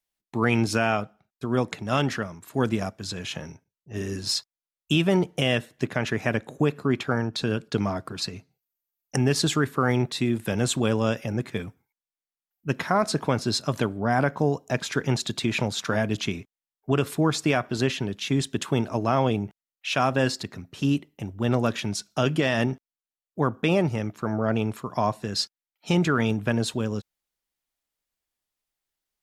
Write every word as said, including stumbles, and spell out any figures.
brings out the real conundrum for the opposition is even if the country had a quick return to democracy, and this is referring to Venezuela and the coup, the consequences of the radical extra-institutional strategy would have forced the opposition to choose between allowing Chavez to compete and win elections again or ban him from running for office, hindering Venezuela's